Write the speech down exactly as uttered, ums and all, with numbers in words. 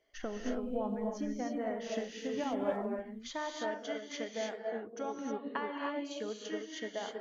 首次我们今天的史诗要闻，沙特支持的武装与阿联酋支持的